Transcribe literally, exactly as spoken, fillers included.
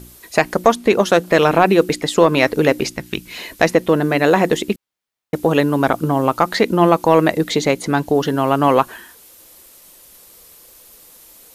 Sähköposti osoitteella radio piste suomi ät yle piste fi tai sitten tuonne meidän lähetys ja puhelinnumero nolla kaksi nolla kolme yksi seitsemän kuusi nolla nolla.